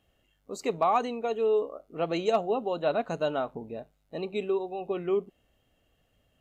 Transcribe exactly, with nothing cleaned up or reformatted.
उसके बाद इनका जो रवैया हुआ बहुत ज़्यादा खतरनाक हो गया, यानी कि लोगों को लूट